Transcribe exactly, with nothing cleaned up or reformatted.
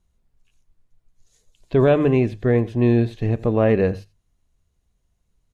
Theramenes brings news to Hippolytus.